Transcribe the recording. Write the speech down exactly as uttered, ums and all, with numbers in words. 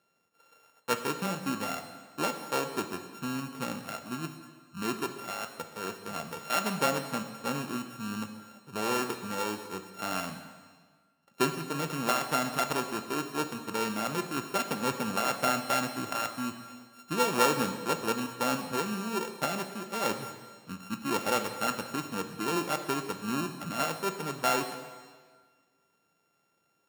But they can't do that. Let's hope that this team can at least make it past the first round. They haven't done it since twenty eighteen. Lord knows it's time. Thank you for making Lifetime Capitals your first listen today. Now make your second listen Lifetime Fantasy Hockey. Theo Rosen with Livingston, bring you fantasy edge and keep you ahead of the competition with daily updates of news, analysis, and advice